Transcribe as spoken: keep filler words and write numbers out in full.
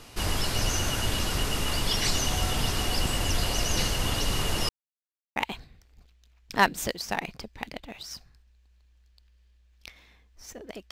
Okay. I'm so sorry to predators. So they